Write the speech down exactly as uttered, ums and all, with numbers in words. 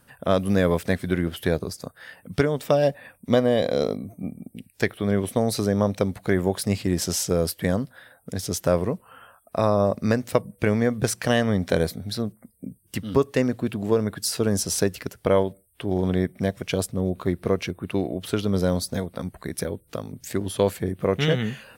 а, до нея в някакви други обстоятелства. Примерно това е, мене, тъй като нали, основно се занимавам там покрай Vox Nihili с а, Стоян, нали, с Ставро, а, мен това примерно ми е безкрайно интересно. Мисля, типа mm. теми, които говорим, които са свързани с етиката, правото, нали, някаква част наука и прочее, които обсъждаме заедно с него там покрай цялото там философия и прочее. Mm-hmm.